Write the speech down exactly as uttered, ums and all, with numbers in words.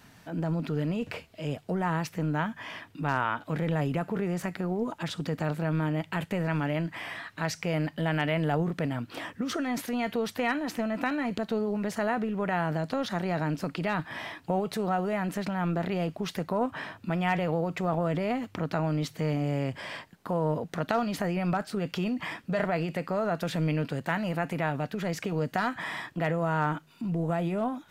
damutu denik, e, hola hasten da, ba, horrela irakurri dezakegu Azut eta arte dramaren azken lanaren laburpena. Luzonen estrenatu ostean, aste honetan, aipatu dugun bezala, Bilbora datoz, Arriaga Antzokira. Gogotsu gaude antzeslan berria ikusteko, baina are gogotsuago ere, protagoniste protagonista diren batzuekin berba egiteko datozen minutuetan, irratira batu zaizkigu eta Garoa Bugaio,